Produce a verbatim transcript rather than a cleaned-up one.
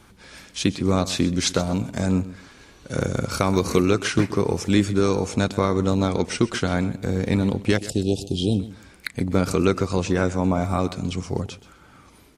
situatie bestaan. En uh, gaan we geluk zoeken of liefde of net waar we dan naar op zoek zijn uh, in een objectgerichte zin. Ik ben gelukkig als jij van mij houdt enzovoort.